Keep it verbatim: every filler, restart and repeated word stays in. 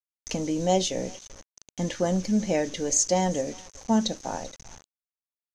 can be measured, and when compared to a standard, quantified.